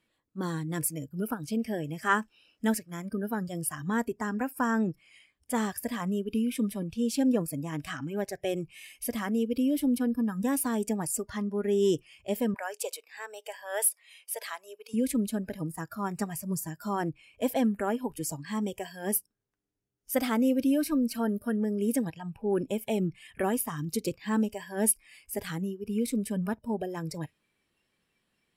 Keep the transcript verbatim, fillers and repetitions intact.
มานำเสนอคุณผู้ฟังเช่นเคยนะคะนอกจากนั้นคุณผู้ฟังยังสามารถติดตามรับฟังจากสถานีวิทยุชุมชนที่เชื่อมโยงสัญญาณค่ะไม่ว่าจะเป็นสถานีวิทยุชุมชนคนหนองย่าไซจังหวัดสุพรรณบุรี เอฟ เอ็ม หนึ่งร้อยเจ็ดจุดห้า เมกะเฮิรตซ์ สถานีวิทยุชุมชนปฐมสาครจังหวัดสมุทรสาคร เอฟ เอ็ม หนึ่งร้อยหกจุดสองห้า เมกะเฮิรตซ์ สถานีวิทยุชุมชนคนเมืองลี้จังหวัดลำพูน เอฟ เอ็ม หนึ่งร้อยสามจุดเจ็ดห้า เมกะเฮิรตซ์ สถานีวิทยุชุมชนวัดโพบัลลังก์จังหวัด